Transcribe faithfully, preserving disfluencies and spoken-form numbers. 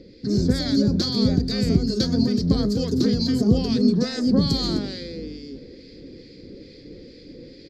ten, nine, eight, seven, five, four, three, two, one, grand prize.